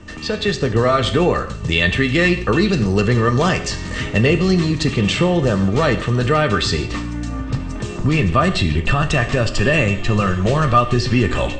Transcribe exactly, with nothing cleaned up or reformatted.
such as the garage door, the entry gate, or even the living room lights, enabling you to control them right from the driver's seat. We invite you to contact us today to learn more about this vehicle.